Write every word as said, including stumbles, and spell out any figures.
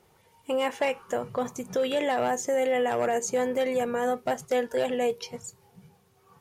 En efecto, constituye la base de la elaboración del llamado pastel tres leches.